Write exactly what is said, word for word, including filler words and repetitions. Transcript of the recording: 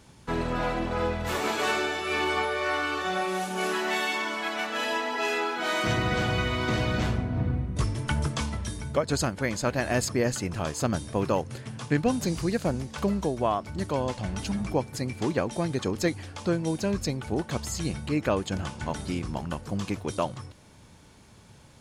各位早晨，歡迎收聽 S B S 電台新聞報道。聯邦政府一份公告話，一個同中國政府有關嘅組織對澳洲政府及私營機構進行惡意網絡攻擊活動。